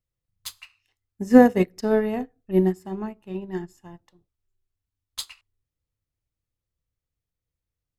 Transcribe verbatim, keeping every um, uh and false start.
Ziwa Victoria lina samaki aina ya sato.